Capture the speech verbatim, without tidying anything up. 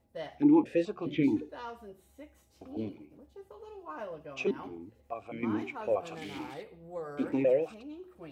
that and what physical change? twenty sixteen, mm-hmm. which is a little while ago Children now, are very my much husband part of and I were painting queens.